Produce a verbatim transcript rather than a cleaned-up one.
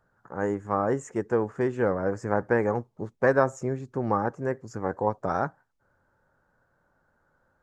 Aí vai, esquenta o feijão. Aí você vai pegar um- uns pedacinhos de tomate, né? Que você vai cortar.